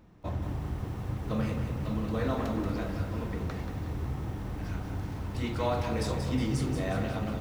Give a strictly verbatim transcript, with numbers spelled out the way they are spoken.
เรามาเห็นเห็นตำบลไว้เรามาดูแล้วกันนะครับว่ามันเป็นยังไงนะครับที่ก็ทำในส่วนที่ดีที่สุดแล้วนะครับ